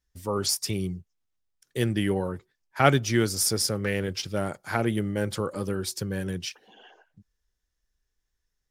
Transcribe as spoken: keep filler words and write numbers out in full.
diverse team in the org. How did you as a C I S O manage that? How do you mentor others to manage